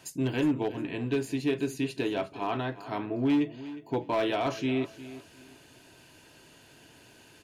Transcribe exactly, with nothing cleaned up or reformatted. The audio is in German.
Am letzten Rennwochenende sicherte sich der Japaner Kamui Kobayashi